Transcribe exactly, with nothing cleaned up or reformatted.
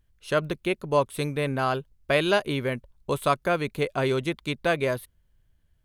ਸ਼ਬਦ kick boxing ਦੇ ਨਾਲ ਪਹਿਲਾ ਇਵੈਂਟ ਓਸਾਕਾ ਵਿਖੇ ਆਯੋਜਿਤ ਕੀਤਾ ਗਿਆ ਸੀ।